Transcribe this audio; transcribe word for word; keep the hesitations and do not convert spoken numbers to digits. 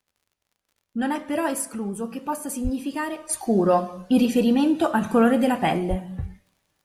Non è però escluso che possa significare "scuro", in riferimento al colore della pelle.